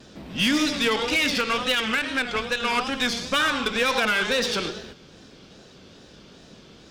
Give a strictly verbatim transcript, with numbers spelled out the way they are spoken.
use the occasion of the amendment of the law to disband the organization